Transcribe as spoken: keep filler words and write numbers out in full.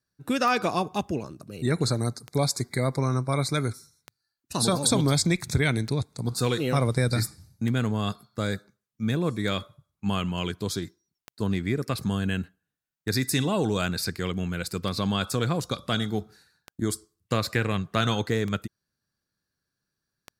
Kyllä tämä aika apulanta meitä. Joku sanoi, että Plastikki on Apulannan paras levy. Se on, se on myös Nick Trianin tuottama. Mutta se oli harva tietää. Siis nimenomaan, tai melodia maailma oli tosi Toni Virtasmainen. Ja sitten siinä lauluäänessäkin oli mun mielestä jotain samaa, että se oli hauska, tai niinku just taas kerran, tai no okei, okay, mä tiedän.